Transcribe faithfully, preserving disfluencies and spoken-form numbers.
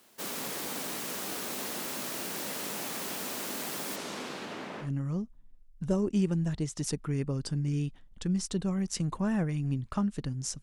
General, though even that is disagreeable to me, to Mister Dorrit's inquiring in confidence of